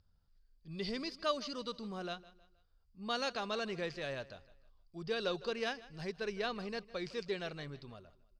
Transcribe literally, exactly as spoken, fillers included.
नेहमीच का उशीर होतो तुम्हाला? मला कामाला निघायचे आहे आता. उद्या लवकर या, नाहीतर या महिन्यात पैसेच देणार नाही मी तुम्हाला.